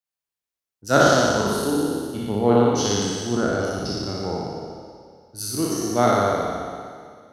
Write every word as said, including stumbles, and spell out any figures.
Zacznij od stóp i powoli przejdź w górę aż do czubka głowy. Zwróć uwagę